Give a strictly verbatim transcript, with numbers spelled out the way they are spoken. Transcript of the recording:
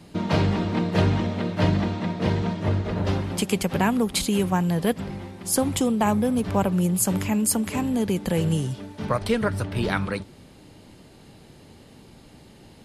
ជាកិច្ចផ្ដើមលោកជ្រាវណ្ណរិទ្ធសូមជូនដើមរឿងនៃព័ត៌មានសំខាន់សំខាន់នៅរាត្រីនេះប្រធានរដ្ឋសភាអាមេរិក